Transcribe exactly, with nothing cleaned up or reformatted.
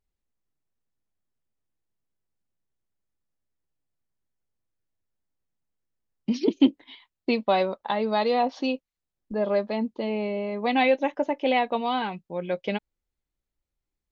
Sí, pues hay, hay varios así. De repente, bueno, hay otras cosas que le acomodan, por lo que no